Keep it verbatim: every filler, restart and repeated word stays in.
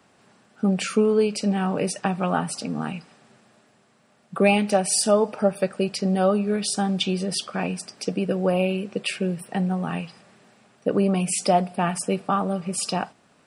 whom truly to know is everlasting life. Grant us so perfectly to know your Son, Jesus Christ, to be the way, the truth, and the life, that we may steadfastly follow his steps